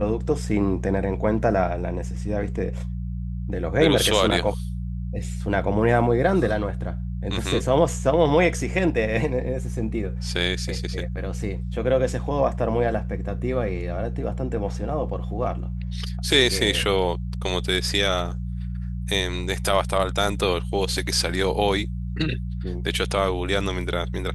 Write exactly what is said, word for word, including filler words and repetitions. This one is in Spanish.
productos sin tener en cuenta la, la necesidad, ¿viste? De los Del gamers, que es una, usuario. co- es una comunidad muy grande la nuestra. Entonces Ujú. somos, somos muy exigentes en, en ese sentido. Sí, sí, sí, sí. Este, pero sí, yo creo que ese juego va a estar muy a la expectativa y la verdad estoy bastante emocionado por jugarlo. Así Sí, sí, que, yo, como te decía, em, estaba, estaba al tanto, el juego sé que salió hoy. sí. De hecho, estaba googleando mientras, mientras